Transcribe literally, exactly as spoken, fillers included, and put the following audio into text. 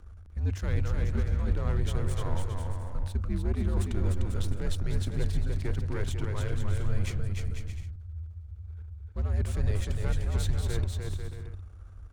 In the train, I have written my diary so far, and simply read it off to them as the best means of letting them get abreast of my own information. When I had finished, Van Helsing said,